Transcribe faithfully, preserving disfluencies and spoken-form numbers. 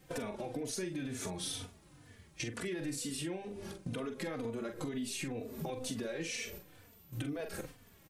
En Conseil de défense, j'ai pris la décision, dans le cadre de la coalition anti-Daesh, de mettre